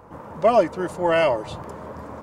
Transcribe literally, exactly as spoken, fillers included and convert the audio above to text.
Probably three or four hours.